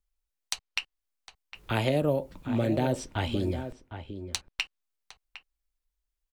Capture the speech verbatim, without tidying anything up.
Ahero mandas ahinya